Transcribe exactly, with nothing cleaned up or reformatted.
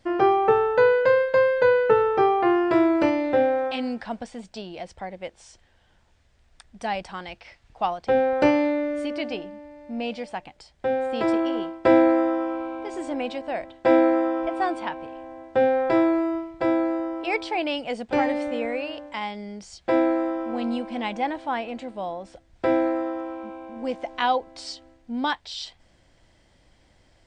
encompasses D as part of its diatonic quality. C to D, major second. C to E, this is a major third. It sounds happy. Ear training is a part of theory, and when you can identify intervals without much